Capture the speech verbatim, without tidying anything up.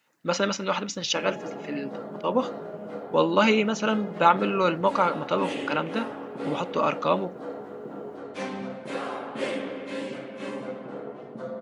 مثلًا مثلًا واحد مثلًا شغال في في المطابخ، والله مثلًا باعمل له الموقع المطابخ والكلام ده، وباحط أرقامه